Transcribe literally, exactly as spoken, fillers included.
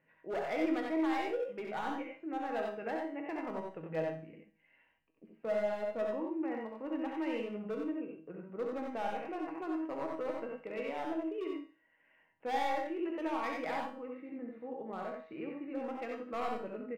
واي مكان عالي بيبقى عندي احساس ان انا لو طلعت هناك انا هنط بجد يعني. ف فجم المفروض ان احنا يعني من ضمن البروجرام بتاع الرحله ان احنا نصور صور تذكاريه على الفيل. ففي اللي طلعوا عادي قاعد فوق الفيل من فوق وما اعرفش ايه، وفي اللي هما كانوا بيطلعوا على بالون